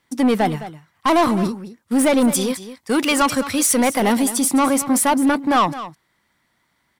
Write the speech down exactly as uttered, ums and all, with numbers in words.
de mes valeurs. Alors oui, vous allez me dire, toutes les entreprises se mettent à l'investissement responsable maintenant.